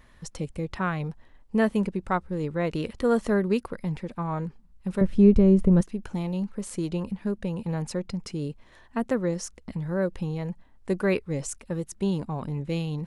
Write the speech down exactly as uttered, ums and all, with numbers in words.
take their time. Nothing could be properly ready till the third week were entered on, and for a few days they must be planning, proceeding, and hoping in uncertainty, at the risk, in her opinion, the great risk of its being all in vain.